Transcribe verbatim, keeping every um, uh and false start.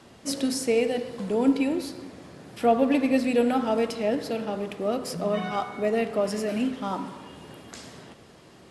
To say that don't use, probably because we don't know how it helps or how it works or how, whether it causes any harm.